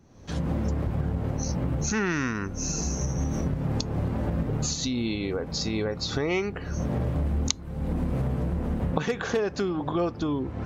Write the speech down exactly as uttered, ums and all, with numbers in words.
Hmm. Let's see, let's see, let's think. We're going to go to